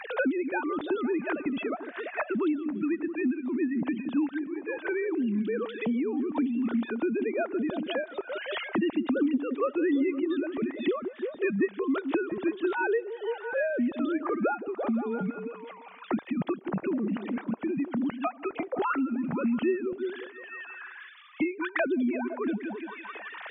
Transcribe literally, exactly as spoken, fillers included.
era l'americano sudamericana che diceva se voi dovete prendere come esempio Gesù, dovete essere un vero C E O, quindi un amministratore delegato di successo. Ed effettivamente ho trovato degli echi nella connessione per deformazione professionale. Eh, mi sono ricordato quando sì, ho appunto una questione di più il fatto che quando nel Vangelo in casa di miracoli